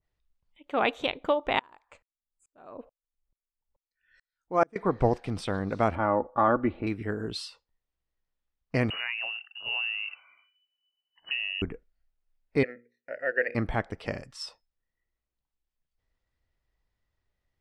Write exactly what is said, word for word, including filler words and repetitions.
I go, I can't go back. So. Well, I think we're both concerned about how our behaviors and food are going to impact the kids.